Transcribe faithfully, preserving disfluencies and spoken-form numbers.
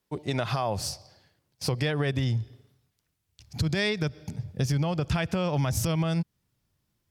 in the house. So get ready. Today, the, as you know, the title of my sermon